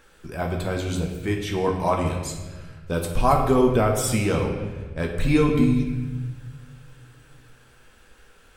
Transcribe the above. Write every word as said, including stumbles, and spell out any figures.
Advertisers that fit your audience. That's podgo dot co at P O D